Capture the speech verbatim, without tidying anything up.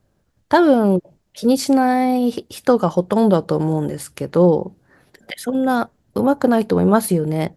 多分気にしない人がほとんどだと思うんですけど、だってそんな上手くない人もいますよね。